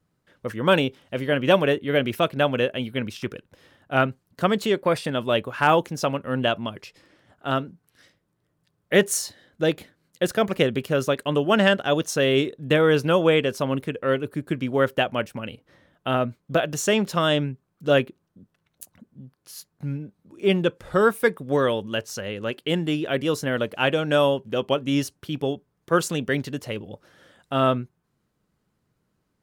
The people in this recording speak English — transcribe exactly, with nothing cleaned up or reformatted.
But for your money, if you're going to be done with it, you're going to be fucking done with it, and you're going to be stupid. Um, coming to your question of like, how can someone earn that much? Um, it's like, it's complicated because like on the one hand, I would say there is no way that someone could earn, could, could be worth that much money. Um, but at the same time, like in the perfect world, let's say, like in the ideal scenario, like I don't know what these people personally bring to the table. Um,